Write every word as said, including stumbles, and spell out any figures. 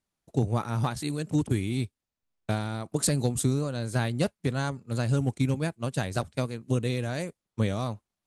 của họa họa sĩ Nguyễn Thu Thủy. À, bức tranh gốm sứ gọi là dài nhất Việt Nam, nó dài hơn một ki lô mét, nó trải dọc theo cái bờ đê đấy, mày hiểu không?